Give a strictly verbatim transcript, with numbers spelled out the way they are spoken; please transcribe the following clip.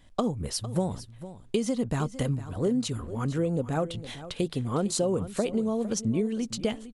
Oh, Miss Vaughn, is it about them Wellens you're wandering about and taking on so and frightening all of us nearly to death?